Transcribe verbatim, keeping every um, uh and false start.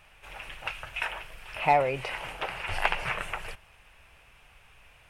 Carried.